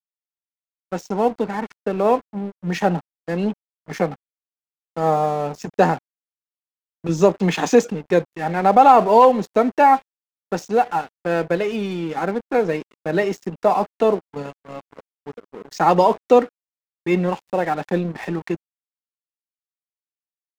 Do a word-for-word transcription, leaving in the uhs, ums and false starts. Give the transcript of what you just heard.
بس برضه أنت عارف أنت اللي هو م مش أنا، فاهمني؟ مش أنا، فسِبتها. بالضبط، مش حاسسني بجد، يعني أنا بالعب آه ومستمتع، بس لأ، ب بالاقي عارف أنت زي بالاقي استمتاع أكتر و و و وسعادة أكتر بإني أروح أتفرّج على فيلم حلو كده.